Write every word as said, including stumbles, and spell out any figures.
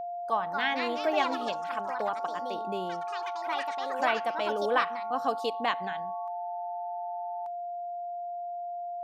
ก่อนหน้านี้ก็ยังเห็นทำตัวปกติดีใครจะไปรู้ใครจะไปรู้ล่ะว่าเขาคิดแบบนั้น